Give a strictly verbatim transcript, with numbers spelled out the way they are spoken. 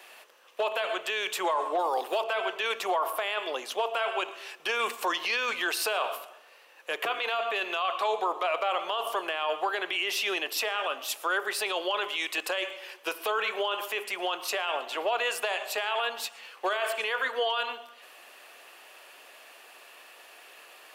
what that would do to our world, what that would do to our families, what that would do for you yourself. Uh, coming up in October, about a month from now, we're going to be issuing a challenge for every single one of you to take the thirty-one fifty-one challenge. And what is that challenge? We're asking everyone